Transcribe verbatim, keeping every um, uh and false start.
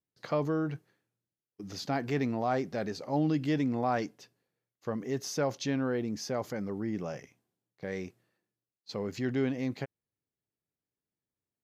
covered, that's not getting light, that is only getting light from its self-generating self and the relay. Okay, so if you're doing M K